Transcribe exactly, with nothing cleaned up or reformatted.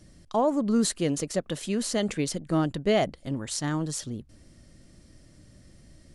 All the Blueskins except a few sentries had gone to bed and were sound asleep.